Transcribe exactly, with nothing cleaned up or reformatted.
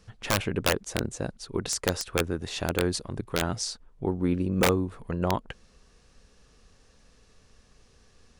chattered about sunsets, or discussed whether the shadows on the grass were really mauve or not.